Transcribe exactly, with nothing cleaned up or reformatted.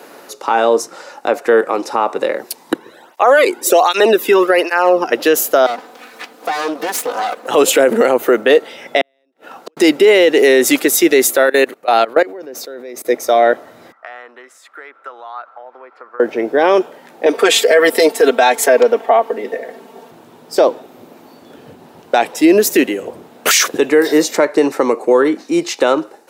piles of dirt on top of there. All right, so I'm in the field right now. I just uh, found this lot. I was driving around for a bit, and what they did is, you can see they started uh, right where the survey sticks are, and they scraped the lot all the way to virgin ground and pushed everything to the backside of the property there. So, back to you in the studio. The dirt is trucked in from a quarry. Each dump